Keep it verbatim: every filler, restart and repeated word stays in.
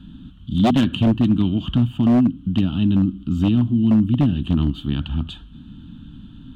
Jeder kennt den Geruch davon, der einen sehr hohen Wiedererkennungswert hat.